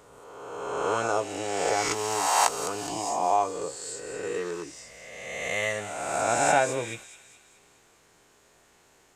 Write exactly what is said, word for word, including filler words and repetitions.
one of them, one of these, and that's what we